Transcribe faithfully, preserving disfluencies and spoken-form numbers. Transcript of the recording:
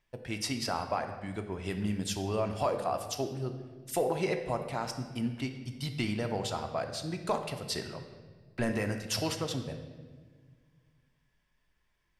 at P E T's arbejde bygger på hemmelige metoder og en høj grad af fortrolighed, får du her i podcasten indblik i de dele af vores arbejde, som vi godt kan fortælle om. Blandt andet de trusler, som